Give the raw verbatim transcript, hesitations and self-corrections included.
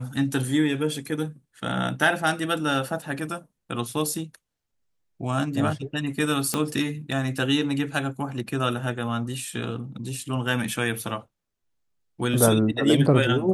انترفيو يا باشا كده، فانت عارف عندي بدلة فاتحة كده رصاصي، وعندي واحدة ماشي. تاني كده، بس قلت ايه يعني تغيير، نجيب حاجة كحلي كده ولا حاجة، ما عنديش ما عنديش لون غامق شوية بصراحة، ده والسود ال- ده القديم شوية الانترفيو عندي.